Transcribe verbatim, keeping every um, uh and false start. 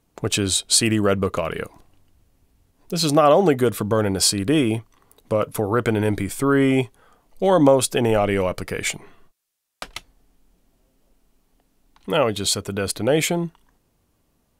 which is C D Redbook audio. This is not only good for burning a C D, but for ripping an M P three, or most any audio application. Now we just set the destination,